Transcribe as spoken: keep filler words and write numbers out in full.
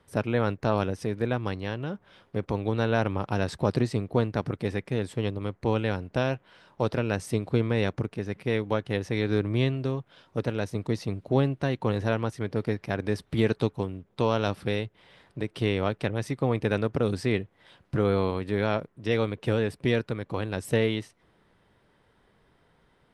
estar levantado a las seis de la mañana, me pongo una alarma a las cuatro y cincuenta porque sé que del sueño no me puedo levantar, otra a las cinco y media porque sé que voy a querer seguir durmiendo, otra a las cinco y cincuenta y con esa alarma sí me tengo que quedar despierto con toda la fe de que voy a quedarme así como intentando producir. Pero yo ya llego, me quedo despierto, me cogen las seis.